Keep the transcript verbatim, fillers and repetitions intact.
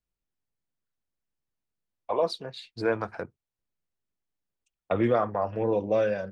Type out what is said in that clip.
خلاص ماشي زي ما تحب. حبيبي يا عم عمور والله يعني.